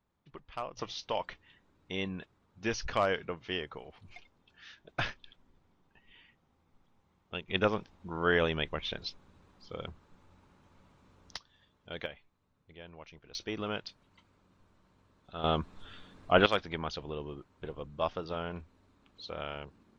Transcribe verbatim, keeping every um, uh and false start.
You put pallets of stock in this kind of vehicle. Like, it doesn't really make much sense. So, okay. Again, watching for the speed limit. Um, I just like to give myself a little bit of a buffer zone. So,